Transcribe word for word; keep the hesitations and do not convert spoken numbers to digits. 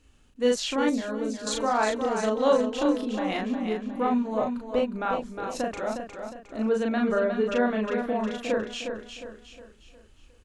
This Shriner was described as a low, chunky man with grum look, big mouth, et cetera, and was a member of the German Reformed Church.